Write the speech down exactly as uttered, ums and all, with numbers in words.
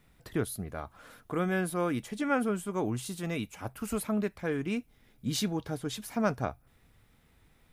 틀렸습니다. 그러면서 이 최지만 선수가 올 시즌에 이 좌투수 상대 타율이 이십오 타수 십삼 안타.